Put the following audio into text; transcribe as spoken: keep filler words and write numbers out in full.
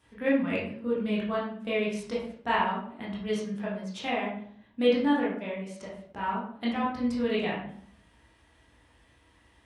Grimwig, who had made one very stiff bow and risen from his chair, made another very stiff bow and dropped into it again.